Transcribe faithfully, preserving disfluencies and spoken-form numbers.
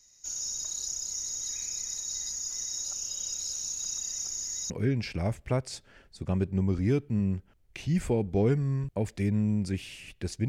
Eulenschlafplatz, sogar mit nummerierten Kieferbäumen, auf denen sich das